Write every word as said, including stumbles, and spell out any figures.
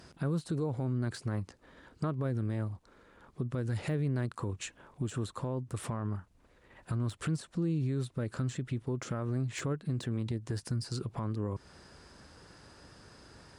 I was to go home next night, not by the mail, but by the heavy night coach, which was called the Farmer, and was principally used by country people traveling short intermediate distances upon the road.